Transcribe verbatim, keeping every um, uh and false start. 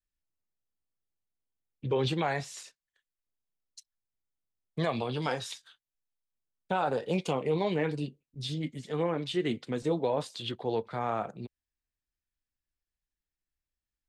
Bom demais. Não, bom demais. Cara, então, eu não lembro de, de- eu não lembro direito, mas eu gosto de colocar